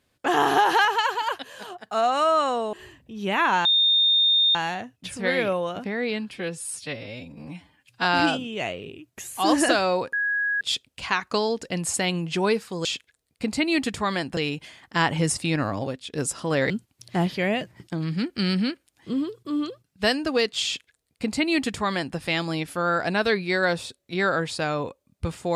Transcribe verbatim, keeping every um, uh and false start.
Oh, yeah. Uh, true. Very, very interesting. Uh, Yikes. Also, cackled and sang joyfully, continued to torment Lee at his funeral, which is hilarious. Accurate. Mm-hmm, mm-hmm. Mm-hmm, mm-hmm. Then the witch continued to torment the family for another year or, year or so before